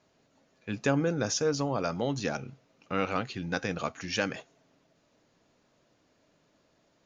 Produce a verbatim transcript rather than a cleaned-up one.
Il termine la saison à la mondiale, un rang qu'il n'atteindra plus jamais.